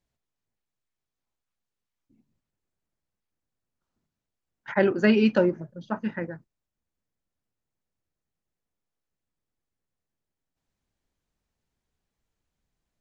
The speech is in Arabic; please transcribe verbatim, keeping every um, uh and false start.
حلو، زي ايه؟ طيب ما ترشح لي حاجه.